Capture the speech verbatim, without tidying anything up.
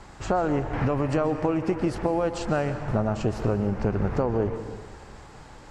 Zapraszali do Wydziału Polityki Społecznej na naszej stronie internetowej.